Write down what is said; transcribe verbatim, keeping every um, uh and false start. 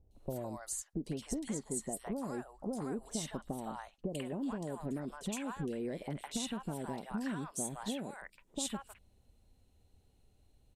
Forbes, because businesses that grow, grow with Shopify. Get a one dollar per month trial period at shopify dot com slash work.